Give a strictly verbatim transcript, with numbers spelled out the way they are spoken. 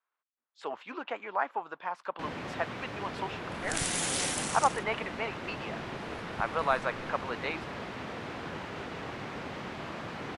So if you look at your life over the past couple of weeks, have you been doing social comparisons? How about the negative media? I realized like a couple of days